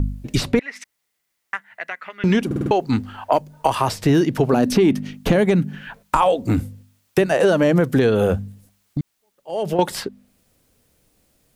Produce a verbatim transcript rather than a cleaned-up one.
I spillet at der er kommet nyt våben op og har steget i popularitet. Kerrigan Augen. Den er eddermame blevet overbrugt